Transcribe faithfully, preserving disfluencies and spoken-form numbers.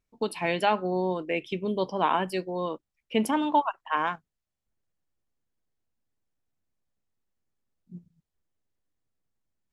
먹고 잘 자고 내 기분도 더 나아지고 괜찮은 것 같아.